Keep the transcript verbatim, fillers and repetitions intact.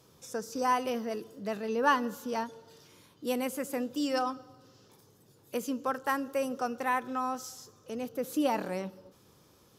sociales de, de relevancia, y en ese sentido es importante encontrarnos en este cierre